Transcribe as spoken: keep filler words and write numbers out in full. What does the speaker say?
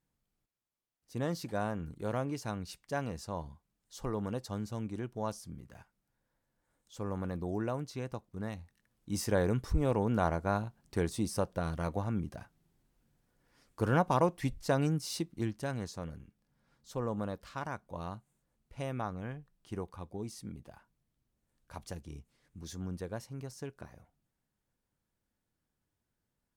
지난 시간 열왕기상 십 장에서 솔로몬의 전성기를 보았습니다. 솔로몬의 놀라운 지혜 덕분에 이스라엘은 풍요로운 나라가 될 수 있었다라고 합니다. 그러나 바로 뒷장인 십일 장에서는 솔로몬의 타락과 패망을 기록하고 있습니다. 갑자기 무슨 문제가 생겼을까요?